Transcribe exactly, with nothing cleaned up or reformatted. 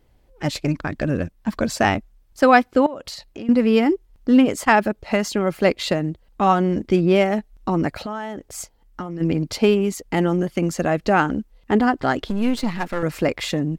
actually getting quite good at it, I've got to say. So I thought, end of year, let's have a personal reflection on the year, on the clients, on the mentees, and on the things that I've done. And I'd like you to have a reflection